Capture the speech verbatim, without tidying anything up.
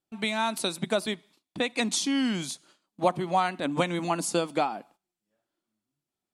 be answers because we pick and choose what we want and when we want to serve God.